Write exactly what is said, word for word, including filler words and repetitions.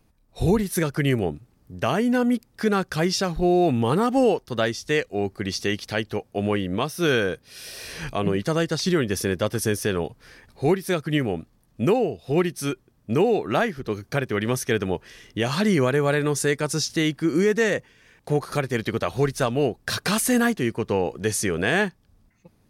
法律学入門ダイナミックな会社法を学ぼうと題してお送りしていきたいと思います。あのいただいた資料にですね、伊達先生の法律学入門ノー法律ノーライフと書かれておりますけれども、やはり我々の生活していく上でこう書かれているということは、法律はもう欠かせないということですよね。